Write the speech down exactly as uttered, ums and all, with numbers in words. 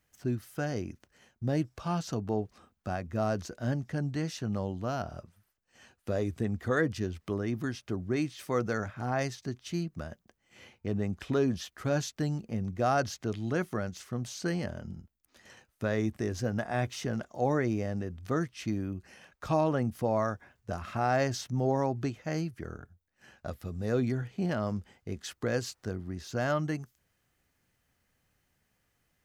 through faith, made possible by God's unconditional love. Faith encourages believers to reach for their highest achievement. It includes trusting in God's deliverance from sin. Faith is an action-oriented virtue calling for the highest moral behavior. A familiar hymn expressed the resounding